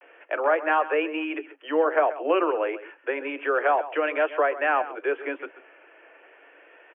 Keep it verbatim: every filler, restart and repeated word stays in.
And right now, they need your help. Literally, they need your help. Joining us right now from the Disc Institute.